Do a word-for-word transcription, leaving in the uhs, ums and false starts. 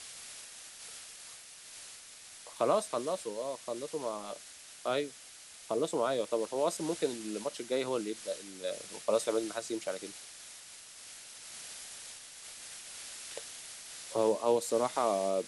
خلاص خلصوا اه خلصوا مع. ايوه خلصوا معايا يعتبر. هو اصلا ممكن الماتش الجاي هو اللي يبدا ال... خلاص عماد النحاس يمشي على كده. هو هو الصراحه